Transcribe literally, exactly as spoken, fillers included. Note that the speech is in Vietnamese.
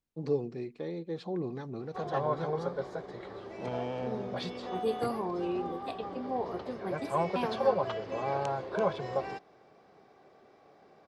thông thường thì cái cái số lượng nam nữ nó có bằng 장어 nhau đó. 삼겹살 백 세트 이렇게 해줘. 음. 맛있지? Thì cơ hội để chạy cái bộ ở trong 나 vật chất 장어 그때 cao 처음 thôi. 왔는데 와 그래 맛있지 몰랐다.